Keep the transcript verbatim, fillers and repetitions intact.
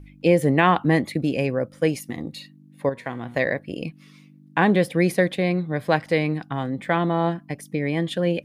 is not meant to be a replacement for trauma therapy. I'm just researching, reflecting on trauma experientially